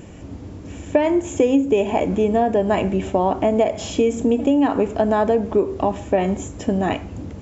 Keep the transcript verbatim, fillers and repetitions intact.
Friends says they had dinner the night before and that she's meeting up with another group of friends tonight